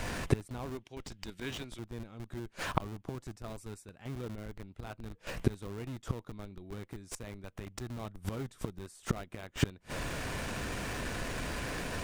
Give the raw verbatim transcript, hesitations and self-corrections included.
There's now reported divisions within AMCU. Our reporter tells us that Anglo American Platinum, there's already talk among the workers saying that they did not vote for this strike action.